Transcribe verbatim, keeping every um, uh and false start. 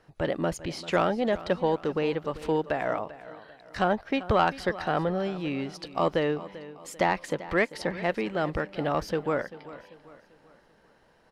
but it must be strong enough to hold the weight of a full barrel. Concrete blocks are commonly used, although stacks of bricks or heavy lumber can also work.